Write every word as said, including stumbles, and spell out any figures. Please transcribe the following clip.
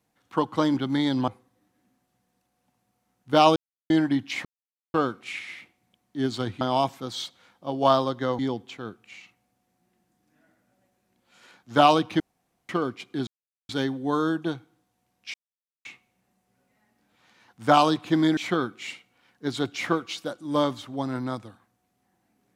proclaimed to me in my Valley Community Church is a my office a while ago, healed church. Valley Community Church is a word church. Valley Community Church is a church that loves one another.